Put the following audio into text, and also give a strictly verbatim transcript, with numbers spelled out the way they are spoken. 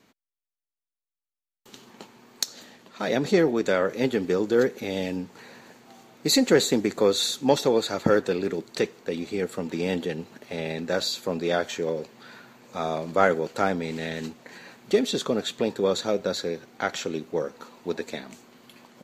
Hi, I'm here with our engine builder, and it's interesting because most of us have heard the little tick that you hear from the engine, and that's from the actual uh, variable timing. And James is going to explain to us how does it actually work with the cam.